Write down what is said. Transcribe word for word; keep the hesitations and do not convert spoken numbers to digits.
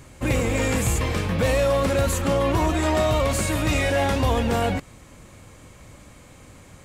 Beogradsko ludilo sviramo na